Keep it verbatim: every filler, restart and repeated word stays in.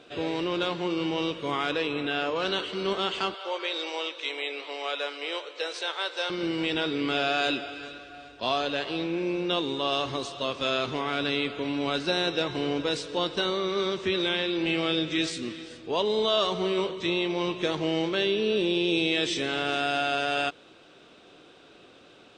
يكون له الملك علينا ونحن أحق بالملك منه ولم يؤت سعة من المال قال إن الله اصطفاه عليكم وزاده بسطة في العلم والجسم والله يؤتي ملكه من يشاء